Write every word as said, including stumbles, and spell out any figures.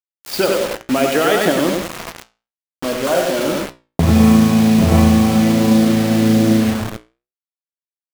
So, my dry tone, my dry tone,